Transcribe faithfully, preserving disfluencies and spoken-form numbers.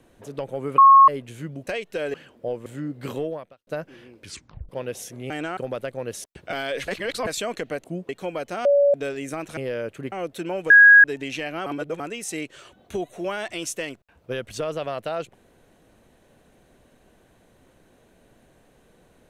Donc on veut vraiment être vu beaucoup. Peut-être on veut vu gros en partant. Puis qu'on a signé, un combattant qu'on a signé. Euh, je fais une expression que peut-être les combattants de les entraîneurs, euh, tous les tout le monde va des, des gérants en me demander, c'est pourquoi Instinct? Il y a plusieurs avantages.